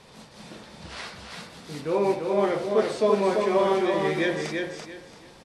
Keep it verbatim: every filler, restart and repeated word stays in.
You don't want to put so much on that you get